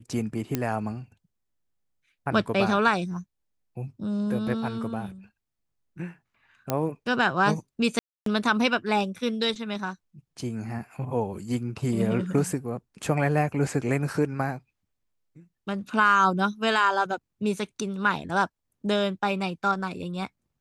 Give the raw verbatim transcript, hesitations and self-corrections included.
จีนปีที่แล้วมั้งพัหมดไปนกว่าบาทเท่าไหร่คะโอ้อืเติมไปพันกว่าบาทมแล้วก็แบบว่าแล้วมีสกินมันทำให้แบบแรงขึ้นด้วยใช่ไหมคะจริงฮะโอ้โหยิงทีรู้สึกว่าช่วงแรกๆรู้สึกเล่นขึ้นมากมันพราวเนาะเวลาเราแบบมีสกินใหม่แล้วแบบเดินไปไหนต่อไหนอย่างเงี้ย